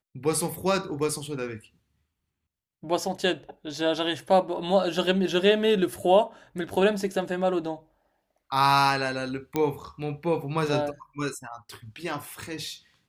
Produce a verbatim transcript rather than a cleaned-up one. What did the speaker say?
Boisson froide ou boisson chaude avec? Boisson tiède. J'a- J'arrive pas à bo- Moi, j'aurais aimé j'aurais aimé le froid, mais le problème c'est que ça me fait mal aux dents. Ah là là, le pauvre, mon pauvre, moi j'adore. Ouais. Moi, c'est un truc bien fraîche.